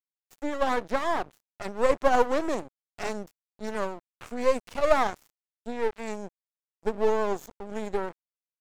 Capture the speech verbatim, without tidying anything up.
steal our jobs and rape our women and, you know, create chaos here in the world's leader